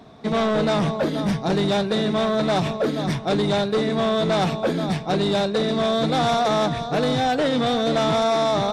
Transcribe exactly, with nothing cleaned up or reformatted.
Mola, Ali Ali Mola, Ali Ali Mola, Ali Ali Mola, Ali Ali Mola.